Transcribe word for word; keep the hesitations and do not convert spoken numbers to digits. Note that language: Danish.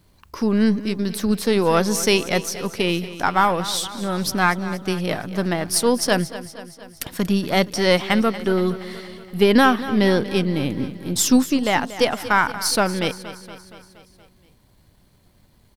kunne Ibn Battuta jo også se, at okay, der var også noget om snakken med det her The Mad Sultan, fordi at øh, han var blevet venner med en, en, en sufi-lærd derfra, som øh,